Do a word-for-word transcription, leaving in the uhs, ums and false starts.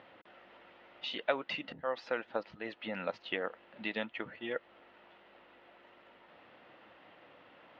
She outed herself as lesbian last year, didn't you hear?